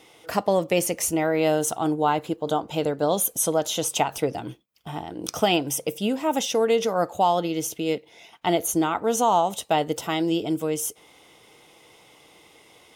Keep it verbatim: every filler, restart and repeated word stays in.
A couple of basic scenarios on why people don't pay their bills. So let's just chat through them. Um, claims. If you have a shortage or a quality dispute and it's not resolved by the time the invoice